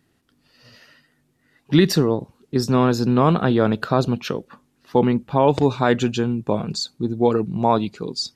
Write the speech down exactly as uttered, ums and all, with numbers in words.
Glitterol is known as a non-ionic kosmotrope, forming powerful hydrogen bonds with water molecules.